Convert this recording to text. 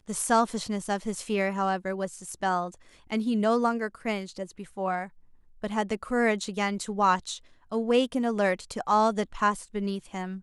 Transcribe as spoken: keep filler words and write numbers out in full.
The selfishness of his fear, however, was dispelled, and he no longer cringed as before, but had the courage again to watch, awake and alert to all that passed beneath him.